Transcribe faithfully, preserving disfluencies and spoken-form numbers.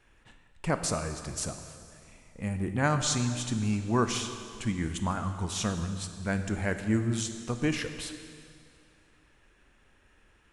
capsized itself, and it now seems to me worse to use my uncle's sermons than to have used the bishop's.